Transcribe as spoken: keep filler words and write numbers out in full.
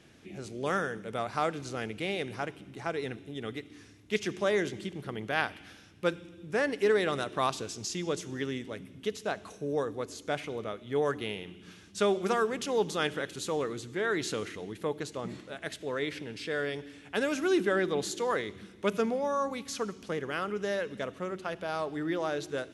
has learned about how to design a game and how to how to you know get get your players and keep them coming back. But then iterate on that process and see what's really like get to that core of what's special about your game. So with our original design for Extrasolar, it was very social. We focused on exploration and sharing, and there was really very little story. But the more we sort of played around with it, we got a prototype out, we realized that